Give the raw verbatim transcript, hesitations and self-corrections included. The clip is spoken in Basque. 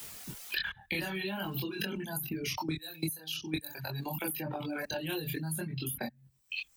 Era berean, autodeterminazio eskubideak, giza eskubideak eta demokrazia parlamentarioa defendatzen dituzte.